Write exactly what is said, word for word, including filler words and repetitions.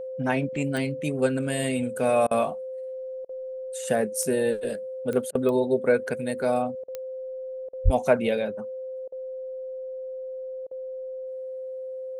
Nineteen ninety one में इनका शायद से मतलब सब लोगों को प्रयोग करने का मौका दिया गया था।